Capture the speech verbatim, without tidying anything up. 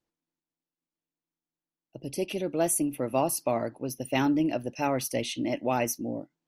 A particular blessing for Vosburgh was the founding of the power station at Wiesmoor.